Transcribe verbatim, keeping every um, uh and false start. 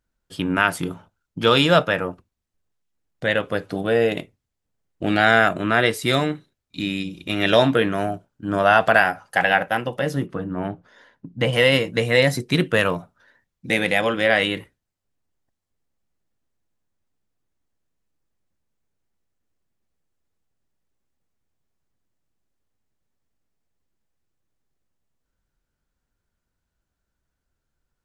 gimnasio. Yo iba, pero, pero pues tuve una, una lesión y en el hombro y no, no daba para cargar tanto peso y pues no, dejé de, dejé de asistir, pero debería volver a ir.